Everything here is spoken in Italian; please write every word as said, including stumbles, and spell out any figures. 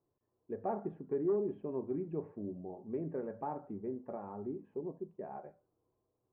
Le parti superiori sono grigio fumo, mentre le parti ventrali sono più chiare.